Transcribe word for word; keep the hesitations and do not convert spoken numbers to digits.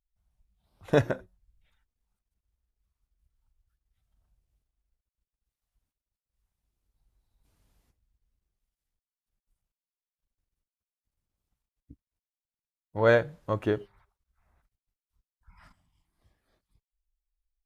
Ouais, ok.